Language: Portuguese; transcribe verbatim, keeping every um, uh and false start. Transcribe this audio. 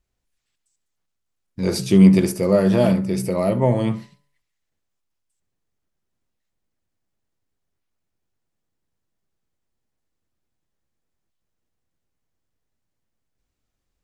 Já assistiu Interestelar já? Interestelar é bom, hein?